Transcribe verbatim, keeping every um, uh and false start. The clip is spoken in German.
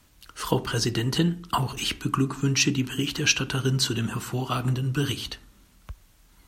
Frau Präsidentin, auch ich beglückwünsche die Berichterstatterin zu dem hervorragenden Bericht.